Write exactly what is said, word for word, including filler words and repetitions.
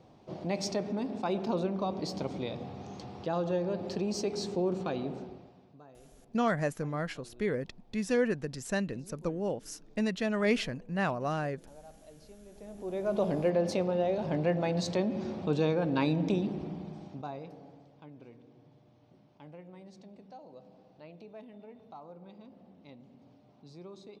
Next step में five thousand को आप इस तरफ ले आए, क्या हो जाएगा three six four five by. Nor has the martial spirit deserted the descendants of the wolves in the generation now alive. अगर आप एलसीएम लेते हैं पूरे का तो हंड्रेड एलसीएम आ जाएगा, हंड्रेड माइनस टेन हो जाएगा ninety by hundred. Hundred minus ten कितना होगा, नाइन्टी बाय हंड्रेड, पावर में है n, जीरो से